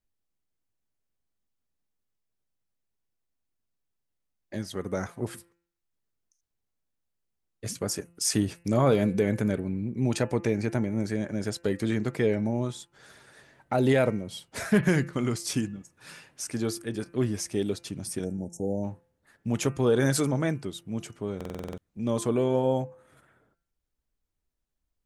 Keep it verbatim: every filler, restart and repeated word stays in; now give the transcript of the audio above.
Es verdad. Uf, espacio. Sí, no, deben, deben tener un- mucha potencia también en ese, en ese aspecto. Yo siento que debemos aliarnos con los chinos. Es que ellos, ellos, uy, es que los chinos tienen mucho, mucho poder en esos momentos, mucho poder. No solo